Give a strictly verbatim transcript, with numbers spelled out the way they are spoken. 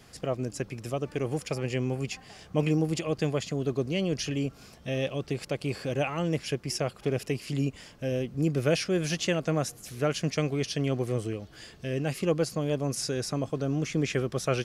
sprawny C P I K dwa, dopiero wówczas będziemy mówić, mogli mówić o tym właśnie udogodnieniu, czyli o tych takich realnych przepisach, które w tej chwili niby weszły w życie, natomiast w dalszym ciągu jeszcze nie obowiązują. Na chwilę obecną jadąc samochodem musimy się wyposażyć